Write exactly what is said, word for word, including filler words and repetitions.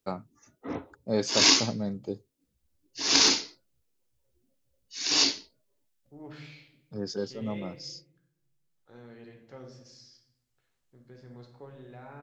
Ah, exactamente. Uf, Es eso ¿qué? nomás. A ver, entonces, empecemos con la